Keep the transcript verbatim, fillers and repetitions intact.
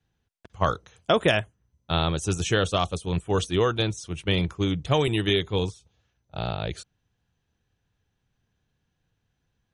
park. Okay. Um, it says the sheriff's office will enforce the ordinance, which may include towing your vehicles, uh,